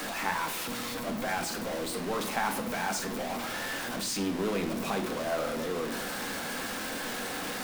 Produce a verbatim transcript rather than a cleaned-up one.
half of basketball. It was the worst half of basketball I've seen really in the Piper era. They were